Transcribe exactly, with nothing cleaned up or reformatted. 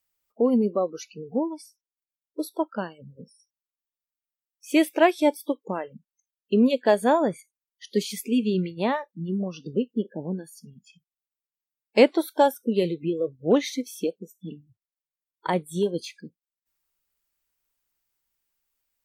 Спокойный бабушкин голос успокаивалось. Все страхи отступали, и мне казалось, что счастливее меня не может быть никого на свете. Эту сказку я любила больше всех остальных. А девочка